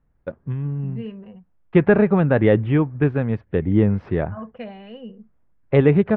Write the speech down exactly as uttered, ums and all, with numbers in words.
Mm, Dime. ¿qué te recomendaría yo desde mi experiencia? Ok. El eje